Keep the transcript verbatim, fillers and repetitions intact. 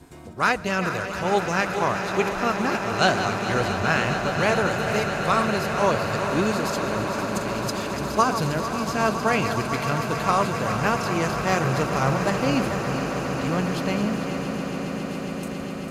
Right down to their cold black hearts, which pump not blood like yours and mine, but rather a thick, vomitous oil that oozes through their veins and clots in their pea-sized brains, which becomes the cause of their Nazi-esque patterns of violent behavior. Do you understand?